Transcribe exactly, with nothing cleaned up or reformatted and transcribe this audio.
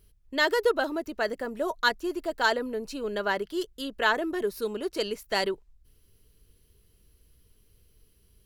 నగదు బహుమతి పథకంలో అత్యధిక కాలం నుంచి ఉన్నవారికి ఈ ప్రారంభ రుసుములు చెల్లిస్తారు.